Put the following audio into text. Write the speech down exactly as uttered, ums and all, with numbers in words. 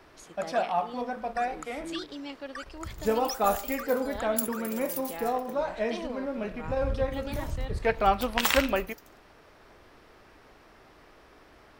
अच्छा आपको अगर पता है कि जब आप कास्केड करोगे टाइम डोमेन में तो क्या होगा, एज डोमेन में मल्टीप्लाई हो जाएगा, इसका ट्रांसफर फंक्शन मल्टी